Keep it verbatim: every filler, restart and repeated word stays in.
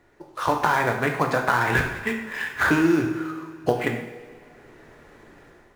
เขาตายแบบไม่ควรจะตายเลยคือผมเห็น